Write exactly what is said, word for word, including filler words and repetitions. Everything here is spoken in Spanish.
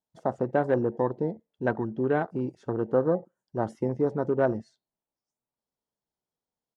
facetas del deporte, la cultura y, sobre todo, las ciencias naturales.